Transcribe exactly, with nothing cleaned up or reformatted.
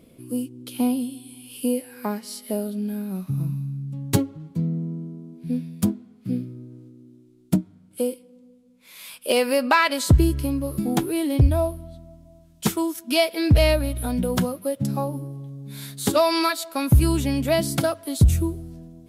We can't hear ourselves now. Mm-hmm. It, everybody's speaking, but who really knows? Truth getting buried under what we're told. So much confusion dressed up as truth.